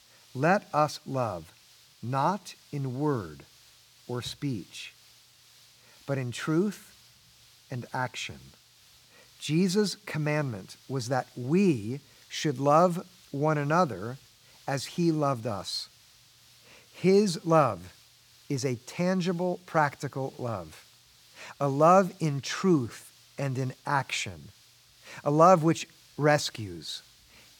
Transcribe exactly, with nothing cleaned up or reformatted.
Let us love, not in word or speech, but in truth and action. Jesus' commandment was that we should love one another as he loved us. His love is a tangible, practical love, a love in truth and in action, a love which rescues,